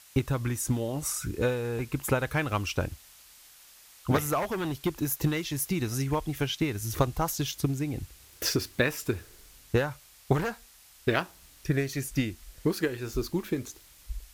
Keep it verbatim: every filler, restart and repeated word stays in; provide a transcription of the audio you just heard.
Etablissements äh, gibt es leider keinen Rammstein. Und was es auch immer nicht gibt, ist Tenacious D, das ich überhaupt nicht verstehe. Das ist fantastisch zum Singen. Das ist das Beste. Ja, oder? Ja. Tenacious D. Ich wusste gar nicht, dass du das gut findest.